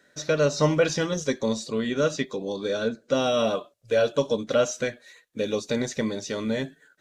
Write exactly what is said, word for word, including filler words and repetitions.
Máscaras son versiones deconstruidas y como de alta, de alto contraste de los tenis que mencioné.